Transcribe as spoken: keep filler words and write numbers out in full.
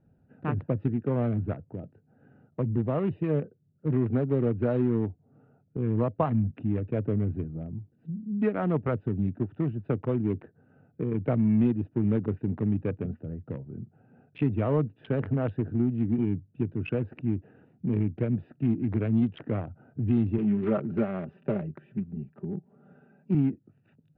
spacyfikowany zakład. Odbywały się różnego rodzaju łapanki, jak ja to nazywam. Zbierano pracowników, którzy cokolwiek tam mieli wspólnego z tym komitetem strajkowym. Siedziało trzech naszych ludzi, Pietruszewski, Kępski i Graniczka, w więzieniu za, za strajk w Świdniku. I